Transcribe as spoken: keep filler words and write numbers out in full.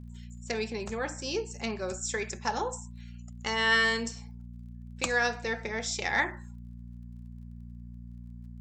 So we can ignore seeds and go straight to petals and figure out their fair share.